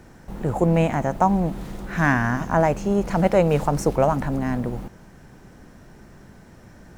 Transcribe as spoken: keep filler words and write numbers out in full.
หรือคุณเมย์อาจจะต้องหาอะไรที่ทำให้ตัวเองมีความสุขระหว่างทำงานดู